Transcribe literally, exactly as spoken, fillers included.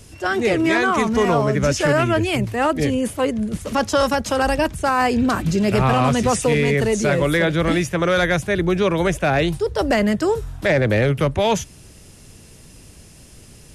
Anche il mio nome, il tuo nome ti faccio cioè, dire. Niente, oggi sto, faccio, faccio la ragazza immagine che no, però non mi posso mettere dietro. Collega giornalista Manuela Castelli, buongiorno, come stai? Tutto bene, tu? Bene, bene, tutto a posto.